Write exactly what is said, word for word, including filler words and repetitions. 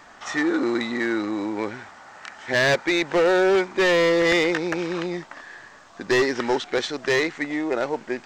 to you. Happy birthday. Today is the most special day for you, and I hope that